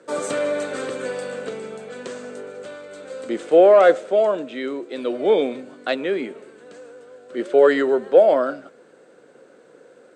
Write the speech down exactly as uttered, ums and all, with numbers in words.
Before I formed you in the womb, I knew you. Before you were born,